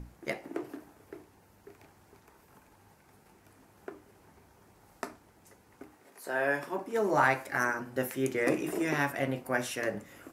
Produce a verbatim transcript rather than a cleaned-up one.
Yeah. So hope you like um, the video. If you have any question